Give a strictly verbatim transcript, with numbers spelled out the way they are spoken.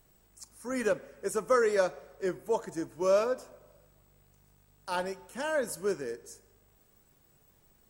Freedom is a very uh, evocative word, and it carries with it